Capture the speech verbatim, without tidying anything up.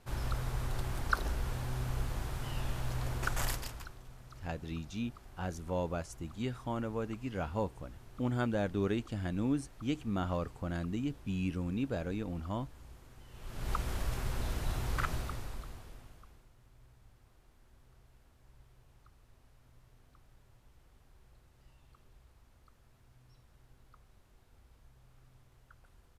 تدریجی از وابستگی خانوادگی رها کنه، اون هم در دوره‌ای که هنوز یک مهار کننده بیرونی برای اونها